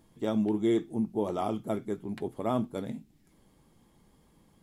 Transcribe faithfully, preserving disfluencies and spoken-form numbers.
क्या मुर्गे उनको हलाल करके तो उनको फराहम करें।